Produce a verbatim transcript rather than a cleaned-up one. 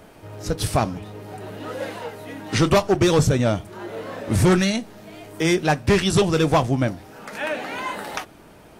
cette femme, je dois obéir au Seigneur. Venez et la guérison, vous allez voir vous-même.